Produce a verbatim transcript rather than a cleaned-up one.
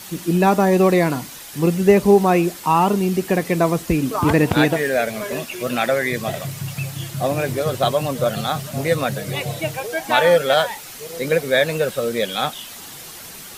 ഇല്ലാതായതോടെയാണ് മൃതദേഹവുമായി ആറ് നീന്തിക്കിടക്കേണ്ട അവസ്ഥയിൽ ഇവരെത്തിയത്. ഒരു നടപടി മാത്രം அவங்களுக்கு ஒரு சபை கொண்டு வரணும்னா முடிய மாட்டேங்குது. மறையூரில் எங்களுக்கு வேணுங்கிற சௌகரியம்லாம்